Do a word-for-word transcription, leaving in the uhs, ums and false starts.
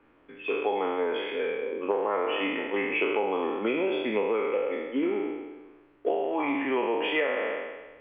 τις επόμενες εβδομάδες ή τους επόμενους μήνες στην οδό Ευδοκριτίου, όπου η φιλοδοξία